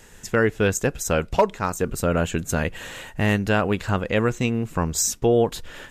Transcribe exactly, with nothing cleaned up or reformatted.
Its very first episode, podcast episode, I should say. And uh, we cover everything from sport